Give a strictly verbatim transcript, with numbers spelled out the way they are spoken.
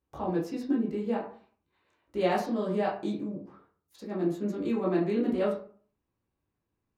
pragmatismen i det her, det er sådan noget her E U. Så kan man synes om E U, hvad man vil, men det er jo